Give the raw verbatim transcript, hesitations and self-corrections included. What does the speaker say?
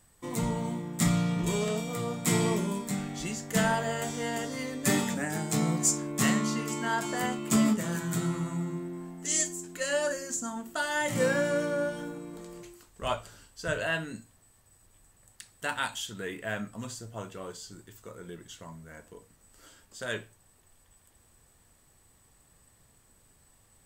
She's got her head in the clouds, and she's not backing down. This girl is on fire. Right, so um, that actually, um, I must apologise if I got the lyrics wrong there, but so